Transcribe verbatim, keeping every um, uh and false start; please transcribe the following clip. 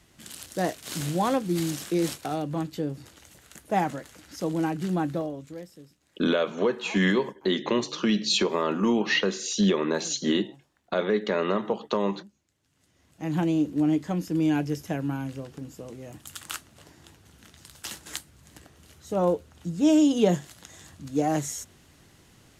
that one of these is a bunch of fabric. So when I do my doll dresses. La voiture est construite sur un lourd châssis en acier avec un important. And honey, when it comes to me, I just tear my eyes open. So yeah. So yay, yes.